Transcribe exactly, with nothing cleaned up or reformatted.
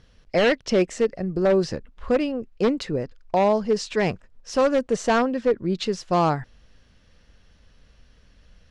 Eric takes it and blows it, putting into it all his strength, so that the sound of it reaches far.